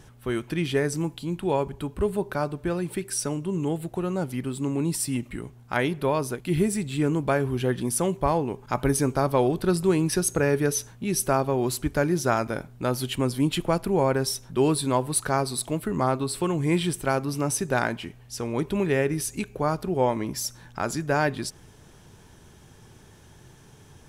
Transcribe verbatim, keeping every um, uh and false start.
Foi o trigésimo quinto óbito provocado pela infecção do novo coronavírus no município. A idosa, que residia no bairro Jardim São Paulo, apresentava outras doenças prévias e estava hospitalizada. Nas últimas vinte e quatro horas, doze novos casos confirmados foram registrados na cidade. São oito mulheres e quatro homens. As idades